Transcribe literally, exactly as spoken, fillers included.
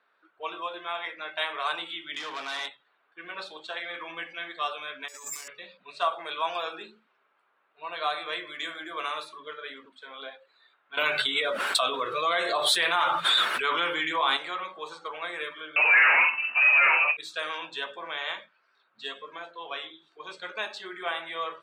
College वॉलेज में आके इतना टाइम रहा नहीं कि वीडियो बनाए। फिर मैंने सोचा कि मेरे रूममेट ने भी कहा, जो मेरे नए रूममेट थे उनसे आपको मिलवाऊंगा जल्दी। उन्होंने कहा कि भाई वीडियो वीडियो बनाना शुरू कर, तेरा यूट्यूब चैनल है। मैंने ठीक है अब चालू करता हूँ। तो भाई अब से ना रेगुलर वीडियो आएंगे और मैं कोशिश करूँगा कि रेगुलर। इस टाइम हम जयपुर में हैं, जयपुर में तो भाई कोशिश करते हैं अच्छी वीडियो आएंगी और